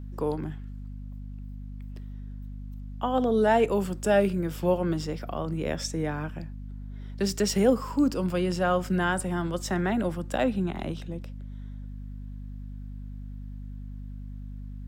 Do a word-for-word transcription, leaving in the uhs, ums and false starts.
komen. Allerlei overtuigingen vormen zich al in die eerste jaren. Dus het is heel goed om van jezelf na te gaan, wat zijn mijn overtuigingen eigenlijk?